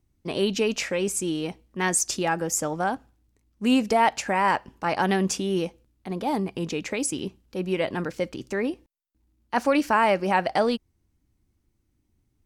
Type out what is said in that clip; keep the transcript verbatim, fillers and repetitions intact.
and A J Tracy, and as Thiago Silva. Leave Dat Trap by Unknown T, and again, A J Tracy, debuted at number fifty-three. At forty-five, we have Ellie